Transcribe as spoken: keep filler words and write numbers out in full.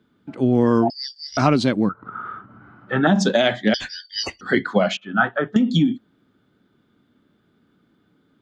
or how does that work? And that's actually a great question. I, I think you